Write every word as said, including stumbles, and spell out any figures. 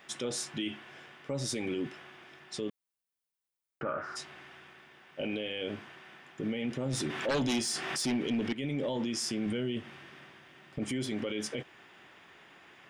just the processing loop. So and uh, the main processing. All these seem in the beginning. All these seem very confusing, but it's